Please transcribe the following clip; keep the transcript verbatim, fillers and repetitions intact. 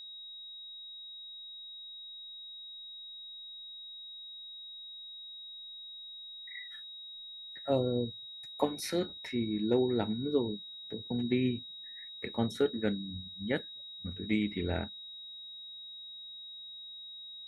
Ờ, concert thì lâu lắm rồi tôi không đi. Cái concert gần nhất mà tôi đi thì là